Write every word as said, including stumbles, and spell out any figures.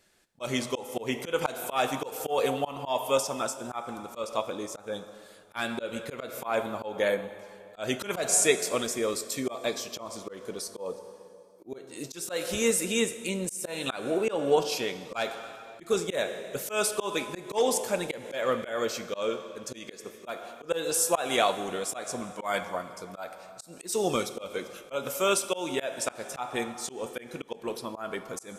but he's got four. He could have had five. He got four in one half. First time that's been happened in the first half, at least, I think. And uh, he could have had five in the whole game. Uh, he could have had six. Honestly, there was two extra chances where he could have scored. It's just like he is. He is insane. Like what we are watching, like. Because yeah, the first goal, the, the goals kind of get better and better as you go until you get to the like. But they're slightly out of order. It's like someone blind ranked and like it's, it's almost perfect. But like, the first goal, yeah, it's like a tapping sort of thing. Could have got blocked on the line, but he puts it in